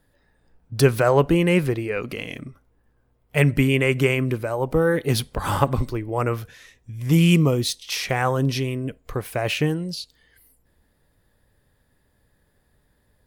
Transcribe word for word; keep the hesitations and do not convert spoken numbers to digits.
developing a video game and being a game developer is probably one of the most challenging professions.